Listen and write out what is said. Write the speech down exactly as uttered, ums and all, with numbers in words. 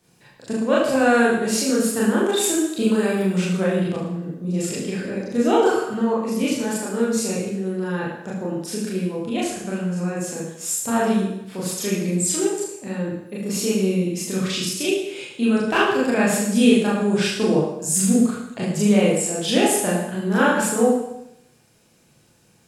Так вот, Симон Стэн Андерсон, и мы о нем уже говорили, по-моему, в нескольких эпизодах, но здесь мы остановимся именно на таком цикле его пьес, который называется «Study for String Instruments». Это серия из трех частей. И вот там как раз идея того, что звук отделяется от жеста, она основа